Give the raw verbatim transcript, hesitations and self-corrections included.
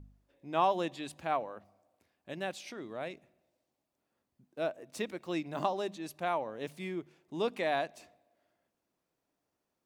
knowledge is power. And that's true, right? Uh, typically, knowledge is power. If you look at